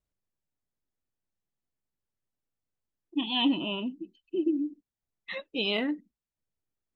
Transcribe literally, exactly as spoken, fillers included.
Mm-mm, mm-mm. Iya.